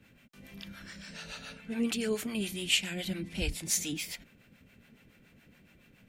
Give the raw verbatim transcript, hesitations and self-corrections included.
Rwy'n mynd i ofn iddi siarad am peth yn syth.